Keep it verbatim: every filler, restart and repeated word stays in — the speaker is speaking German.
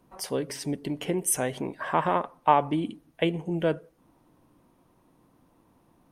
Fahrzeugs mit dem Kennzeichen H H A B hundert